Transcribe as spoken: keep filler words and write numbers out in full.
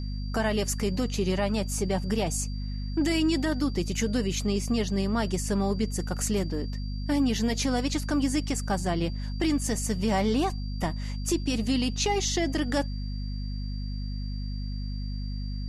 королевской дочери ронять себя в грязь. Да и не дадут эти чудовищные снежные маги-самоубийцы как следует. Они же на человеческом языке сказали: принцесса Виолетта теперь величайшая драгоценность.